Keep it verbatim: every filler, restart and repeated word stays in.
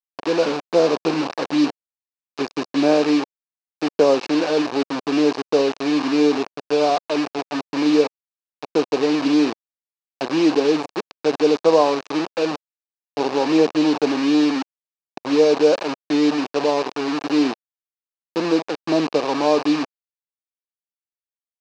له صار قمة حديث استثماري ستة وعشرين ألف وثلاثمائة وستة وعشرين جنيه لارتفاع ألف وخمسمائة وستة وسبعين جنيه. حديد عز سجل سبعة وعشرين ألف وأربعمائة واثنين وثمانين زيادة ألفين وسبعة وأربعين جنيه. سن الأسمنت الرمادي